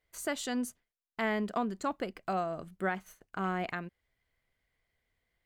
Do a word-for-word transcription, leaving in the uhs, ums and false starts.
sessions. And on the topic of breath, I am